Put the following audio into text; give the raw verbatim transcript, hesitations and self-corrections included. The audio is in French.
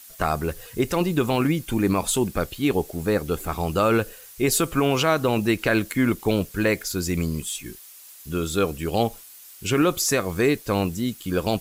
table, étendit devant lui tous les morceaux de papier recouverts de farandole et se plongea dans des calculs complexes et minutieux. Deux heures durant, je l'observais tandis qu'il remplissait